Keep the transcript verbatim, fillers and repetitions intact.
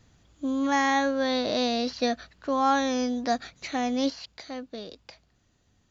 Mary is drawing the Chinese cabinet.